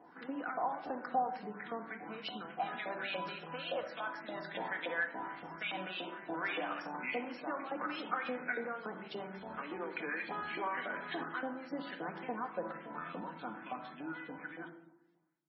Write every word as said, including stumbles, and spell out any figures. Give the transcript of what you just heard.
We are often called to be confrontational. Andrew in D C is Fox News contributor Sandy Rios. Can you still like me? Are you, or you don't like me, James? Are you okay? You alright? I'm a musician. I can't help it. What's on Fox News contributor?